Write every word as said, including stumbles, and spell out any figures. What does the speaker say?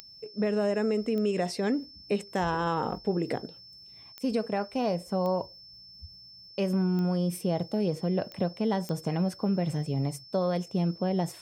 verdaderamente inmigración está publicando. Sí, yo creo que eso es muy cierto y eso lo, creo que las dos tenemos conversaciones todo el tiempo de las